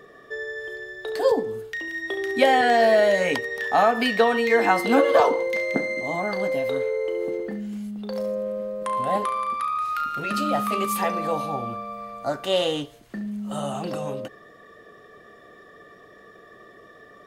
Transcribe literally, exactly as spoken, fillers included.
Cool. Yay! I'll be going to your house. No, no, no! Or whatever. Well, Luigi, I think it's time we go home. Okay. Oh, I'm going back.